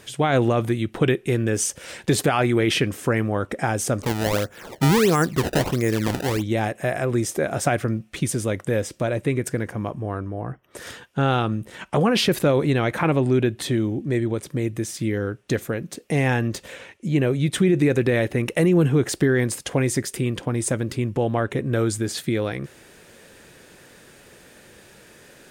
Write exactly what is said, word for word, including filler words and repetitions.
Which is why I love that you put it in this this valuation framework as something where we really aren't detecting it in the or yet, at least aside from pieces like this, but I think it's going to come up more and more. Um, I want to shift though, you know, I kind of alluded to maybe what's made this year different. And, you know, you tweeted the other day, I think anyone who experienced the twenty sixteen, twenty seventeen bull market knows this feeling.